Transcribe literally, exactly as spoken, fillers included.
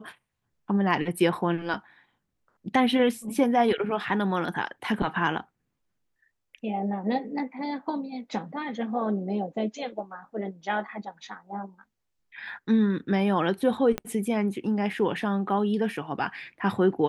他们俩就结婚了。但是现在有的时候还能梦到他，太可怕了。天呐，那那他后面长大之后，你们有再见过吗？或者你知道他长啥样吗？嗯，没有了。最后一次见就应该是我上高一的时候吧，他回国